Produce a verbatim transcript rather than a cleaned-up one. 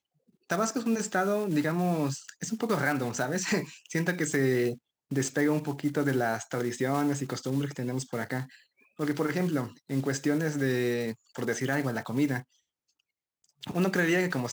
Tabasco es un estado, digamos, es un poco random, ¿sabes? Siento que se despega un poquito de las tradiciones y costumbres que tenemos por acá. Porque, por ejemplo, en cuestiones de, por decir algo, la comida, uno creería que como